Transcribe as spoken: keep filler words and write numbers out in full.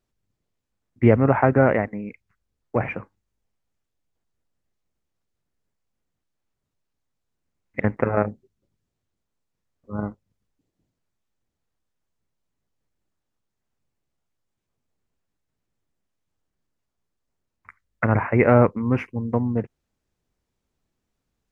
بيعملوا حاجة يعني وحشة. يعني انت آه، انا الحقيقة مش منضم